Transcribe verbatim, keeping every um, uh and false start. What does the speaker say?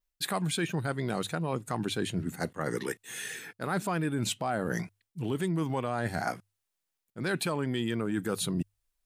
This conversation we're having now is kind of like the conversations we've had privately. And I find it inspiring, living with what I have. And they're telling me, you know, you've got some